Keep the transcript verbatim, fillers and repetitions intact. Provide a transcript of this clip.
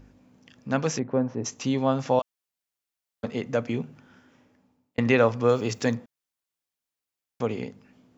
Number sequence is T one four eight W and date of birth is twenty forty-eight